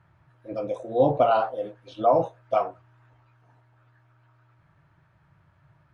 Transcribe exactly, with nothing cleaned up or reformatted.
en donde jugó para el Slough Town.